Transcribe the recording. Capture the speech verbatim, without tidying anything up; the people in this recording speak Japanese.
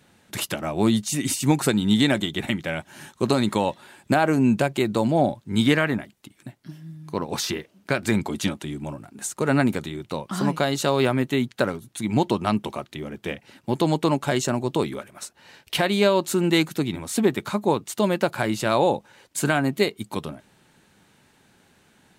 ときたらおい一目散に逃げなきゃいけないみたいなことにこうなるんだけども、逃げられないっていうね、この教えが善行一のというものなんです。これは何かというと、その会社を辞めていったら次元なんとかって言われて、元々の会社のことを言われます。キャリアを積んでいくときにも全て過去勤めた会社を連ねていくことになる。